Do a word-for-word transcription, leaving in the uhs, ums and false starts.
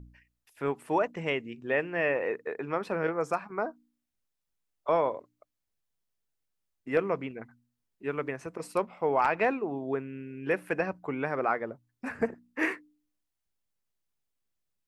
في, في وقت هادي، لان الممشى لما بيبقى زحمه. اه، يلا بينا. يلا بينا ستة الصبح وعجل، ونلف دهب كلها بالعجله.